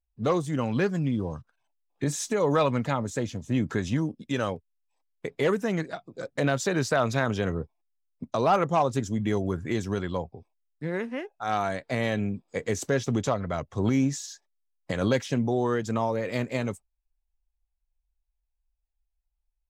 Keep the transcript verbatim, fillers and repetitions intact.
those who don't live in New York, it's still a relevant conversation for you because you, you know, everything, and I've said this a thousand times, Jennifer, a lot of the politics we deal with is really local. Mm-hmm. Uh, and especially we're talking about police and election boards and all that. And, and of